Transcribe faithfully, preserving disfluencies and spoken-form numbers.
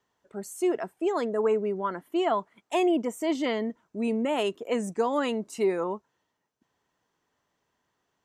pursuit of feeling the way we want to feel, any decision we make is going to